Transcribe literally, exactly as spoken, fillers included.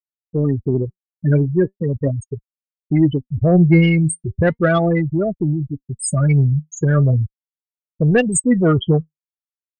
going through it, and it was just fantastic. We used it for home games, for pep rallies. We also used it for signing ceremonies. Tremendously versatile.